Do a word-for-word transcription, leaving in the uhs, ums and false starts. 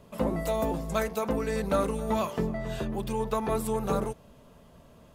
Mai tabule na rua, outro da Amazônia.